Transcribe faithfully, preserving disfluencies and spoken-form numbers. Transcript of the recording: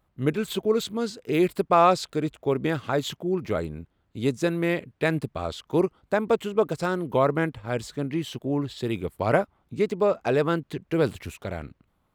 middle سکوٗلَس منٛز ایٹتھٕ پاس کٔرِتھ کوٚر مےٚ ہاے سکوٗل جوٚیِن ییٚتہِ زَن مےٚ ٹٮ۪نتھٕ پاس کوٚر تَمہِ پَتہٕ چھُس بہٕ گژھان گورمٮ۪نٛٹ ہایر سٮ۪کنٛڈرٛی سکوٗل سِرٛیٖگَفوارہ ییٚتہِ بہٕ الیونتھٕ ٹُوٮ۪لتھٕ چھُس کران